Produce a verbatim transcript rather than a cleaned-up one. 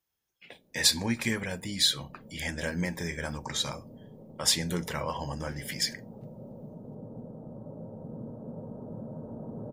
Es muy quebradizo y generalmente de grano cruzado, haciendo el trabajo manual difícil.